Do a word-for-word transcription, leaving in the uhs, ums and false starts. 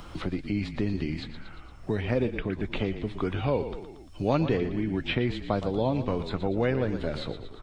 for the East Indies, were headed toward the Cape of Good Hope. One day we were chased by the longboats of a whaling vessel,